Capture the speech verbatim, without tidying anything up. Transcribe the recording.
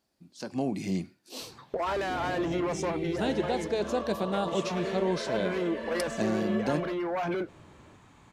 Знаете, датская церковь, она очень хорошая.